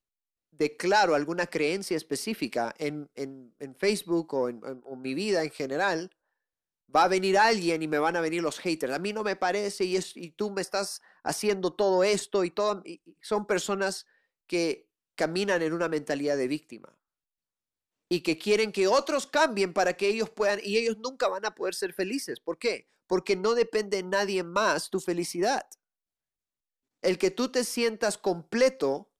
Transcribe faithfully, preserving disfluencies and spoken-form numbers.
declaro alguna creencia específica en, en, en Facebook o en, en, en mi vida en general, va a venir alguien y me van a venir los haters. A mí no me parece y, es, y tú me estás haciendo todo esto y todo. Y son personas que caminan en una mentalidad de víctima y que quieren que otros cambien para que ellos puedan, y ellos nunca van a poder ser felices. ¿Por qué? Porque no depende de nadie más tu felicidad. El que tú te sientas completo